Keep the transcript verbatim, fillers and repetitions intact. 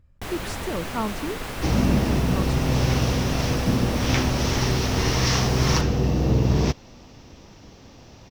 Keep still, can't you?